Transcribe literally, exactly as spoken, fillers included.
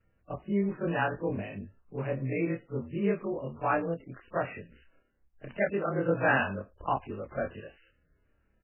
a few fanatical men who had made it the vehicle of violent expressions had kept it under the ban of popular prejudice.